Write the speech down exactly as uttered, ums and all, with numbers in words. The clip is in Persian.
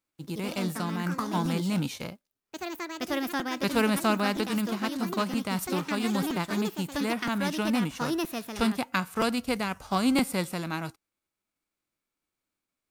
میگیره الزاماً کامل نمیشه. به طور مثال باید به طور مثال باید بدونیم که حتی گاهی دستورهای مستقیم هیتلر هم اجرا نمیشد، چون که افرادی که در پایین سلسله مراتب